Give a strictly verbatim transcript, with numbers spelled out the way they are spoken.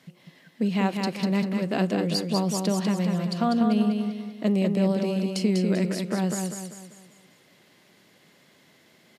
We have, we have to connect, connect with others while still having autonomy and the ability to express